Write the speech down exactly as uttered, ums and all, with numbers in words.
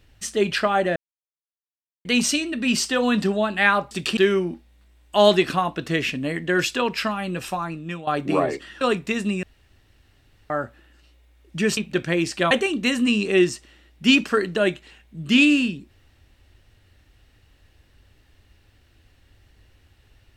They try to, they seem to be still into wanting out to keep do all the competition. They're, they're still trying to find new ideas. Right. I feel like Disney are just keep the pace going. I think Disney is the, like, the